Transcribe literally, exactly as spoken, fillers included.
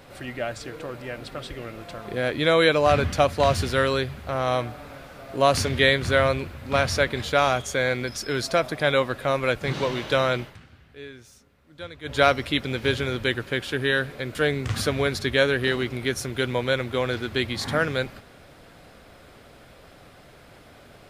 for you guys here toward the end, especially going into the tournament? Yeah, you know, we had a lot of tough losses early. Um, lost some games there on last-second shots, and it's, it was tough to kind of overcome, but I think what we've done is we've done a good job of keeping the vision of the bigger picture here, and string some wins together here, we can get some good momentum going into the Big East tournament.